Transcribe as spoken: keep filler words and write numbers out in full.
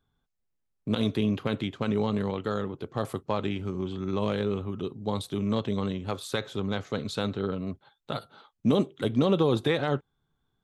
nineteen, twenty, twenty-one year old girl with the perfect body who's loyal, who do, wants to do nothing, only have sex with them left, right, and center, and that none like none of those they are